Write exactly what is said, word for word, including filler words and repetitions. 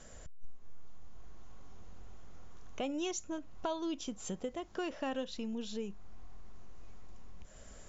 конечно получится ты такой хороший мужик